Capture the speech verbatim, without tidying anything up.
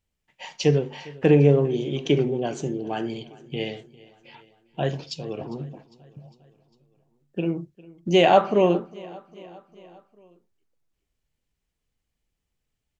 저도 그런 경험이 있긴 있는 것 같으니 많이, 예, 아쉽죠, 그러면. 그럼 이제 앞으로